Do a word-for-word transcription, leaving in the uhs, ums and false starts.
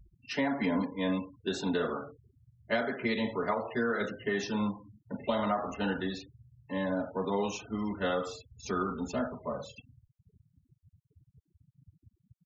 champion in this endeavor, advocating for healthcare, education, employment opportunities, and for those who have served and sacrificed.